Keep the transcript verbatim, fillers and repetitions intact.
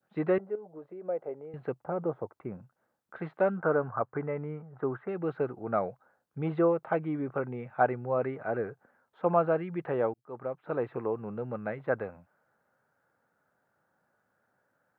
जिदाइनजौ गुजि मायथाइनि जोबथा दशकथिं खृष्टान धोरोम हाबफैनायनि जौसे बोसोर उनाव मिज' थागिबिफोरनि हारिमुआरि आरो समाजारि बिथायाव गोब्राब सोलाय-सोल' नुनो मोननाय जादों।